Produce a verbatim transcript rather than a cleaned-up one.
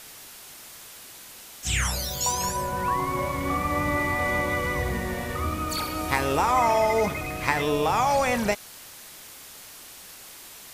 Hello? Hello in there?